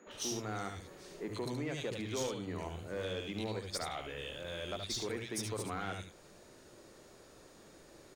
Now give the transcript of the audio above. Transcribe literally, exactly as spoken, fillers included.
su una economia che ha bisogno eh, di nuove strade, eh, la sicurezza informatica,